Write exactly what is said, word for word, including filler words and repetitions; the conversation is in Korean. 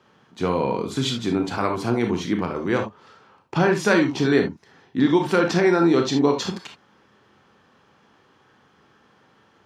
저 쓰실지는 잘 한번 상의해 보시기 바라고요. 팔사육칠 님, 일곱 살 차이 나는 여친과 첫